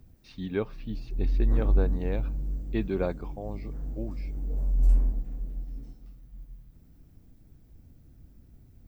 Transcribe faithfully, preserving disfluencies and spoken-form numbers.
si leur fils est seigneur d'Asnières et de la Grange Rouge.